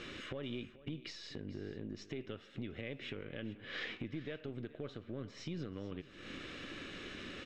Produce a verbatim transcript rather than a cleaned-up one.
forty-eight peaks in the in the state of New Hampshire, and you did that over the course of one season only.